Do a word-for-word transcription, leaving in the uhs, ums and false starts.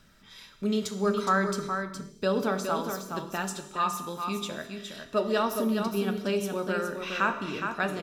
We need to work, need hard, to work to, hard to build ourselves, build ourselves the best, best possible, possible future. future. But we also but need we to be in a place, place where we're happy and present.